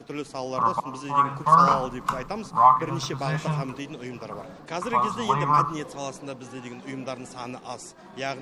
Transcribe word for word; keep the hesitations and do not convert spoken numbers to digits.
түрлі салаларда бізде деген көп салалы деп айтамыз, бірнеше бағытта қамтитын ұйымдар бар. Қазіргі кезде енді мәдениет саласында бізде деген ұйымдардың саны аз. Яғни